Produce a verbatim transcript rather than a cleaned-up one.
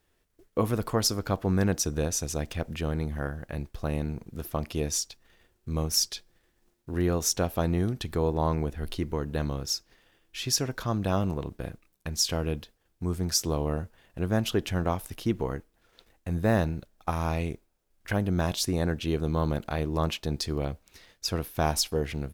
Over the course of a couple minutes of this, as I kept joining her and playing the funkiest, most real stuff I knew to go along with her keyboard demos, she sort of calmed down a little bit and started moving slower and eventually turned off the keyboard. And then I, trying to match the energy of the moment, I launched into a sort of fast version of